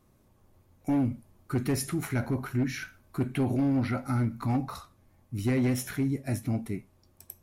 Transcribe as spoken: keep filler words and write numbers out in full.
On, que t'estouffe la coqueluche, que te ronge un cancre, vieille estrie esdentée.